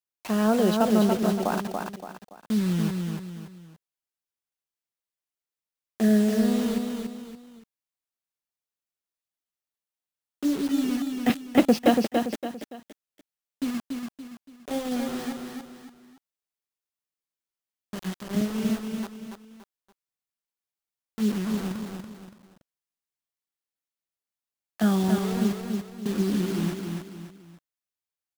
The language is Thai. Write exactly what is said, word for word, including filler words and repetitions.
เช้าหรือชอบนอนดึกมากกว่าอืมเอออืมอ๋ออืม